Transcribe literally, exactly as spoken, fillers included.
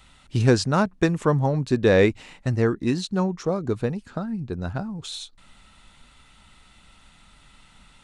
He has not been from home today, and there is no drug of any kind in the house.